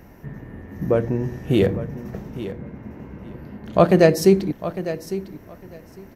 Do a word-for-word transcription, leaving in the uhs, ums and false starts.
button here. Okay, that's it. Okay, that's it. Okay, that's it.